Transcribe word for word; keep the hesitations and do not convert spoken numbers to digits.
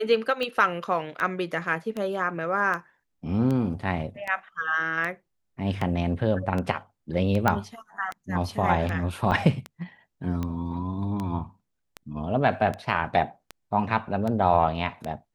จริง ๆ ก็มีฝั่งของ Umbridge อะค่ะ ที่พยายามแบบว่า อืม ใช่ พยายามหา ให้คะแนนเพิ่มตามจับ อะไรงี้เปล่า ใช่ ๆ ตามจมัับ ใชอ่ Malfoy ค่ะ Malfoy อ๋อ อ๋อ แล้วแบบ แบบฉากแบบกองทัพ Dumbledore อย่างเงี้ย แบบ